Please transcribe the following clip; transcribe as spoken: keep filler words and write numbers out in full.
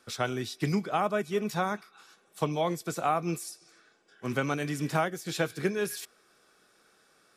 wahrscheinlich genug Arbeit jeden Tag, von morgens bis abends. Und wenn man in diesem Tagesgeschäft drin ist,